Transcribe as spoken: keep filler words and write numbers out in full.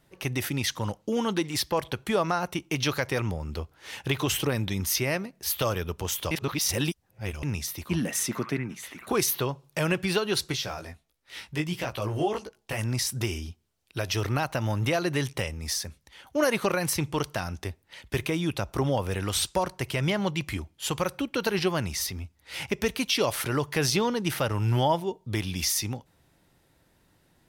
che definiscono uno degli sport più amati e giocati al mondo, ricostruendo insieme, storia dopo storia, il lessico tennistico. Questo è un episodio speciale, dedicato al World Tennis Day, la giornata mondiale del tennis. Una ricorrenza importante, perché aiuta a promuovere lo sport che amiamo di più, soprattutto tra i giovanissimi, e perché ci offre l'occasione di fare un nuovo, bellissimo